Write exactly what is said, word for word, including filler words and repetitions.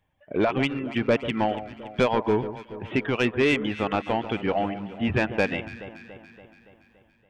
La ruine du bâtiment Perregaux, sécurisée et mise en attente durant une dizaine d'années.